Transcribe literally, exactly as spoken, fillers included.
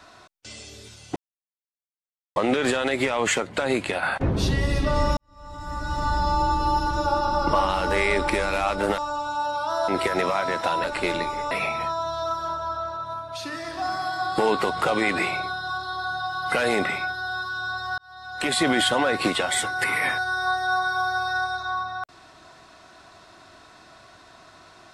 मंदिर जाने की आवश्यकता ही क्या है? महादेव की आराधना उनकी अनिवार्यता न के लिए नहीं है। वो तो कभी भी कहीं भी किसी भी समय की जा सकती है।